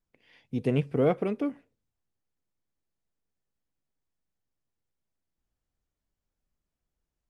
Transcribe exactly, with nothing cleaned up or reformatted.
¿Y tenéis pruebas pronto?